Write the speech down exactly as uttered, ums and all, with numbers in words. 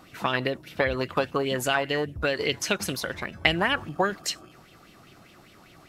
find it fairly quickly as I did, but it took some searching. And that worked